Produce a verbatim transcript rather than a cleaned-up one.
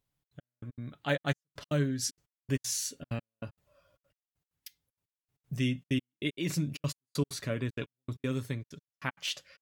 um, I, I suppose this uh, the the it isn't just the source code, is it? The other things that's attached